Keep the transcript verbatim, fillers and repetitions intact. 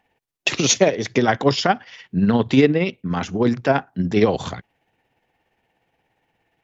O sea, es que la cosa no tiene más vuelta de hoja.